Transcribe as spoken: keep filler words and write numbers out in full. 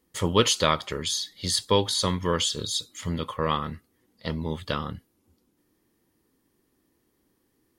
For witch doctors, he spoke some verses from the Quran and moved on.